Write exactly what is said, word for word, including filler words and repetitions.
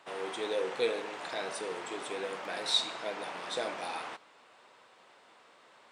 我觉得我个人看的时候，我就觉得蛮喜欢的，好像把